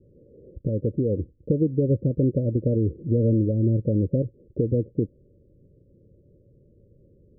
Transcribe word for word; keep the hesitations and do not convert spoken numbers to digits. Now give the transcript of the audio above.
पाएपछि अरू कोभिड व्यवस्थापनका अधिकारी जगन वानरका अनुसार कोभ्याक्सिन